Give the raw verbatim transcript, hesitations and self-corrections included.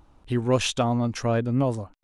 He rushed on and tried another.